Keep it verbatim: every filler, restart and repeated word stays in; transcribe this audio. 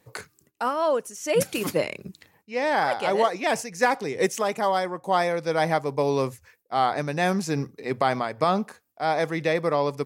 Oh, it's a safety thing. Yeah. I, I wa- yes, exactly. It's like how I require that I have a bowl of uh, M and M's in, by my bunk uh, every day, but all of the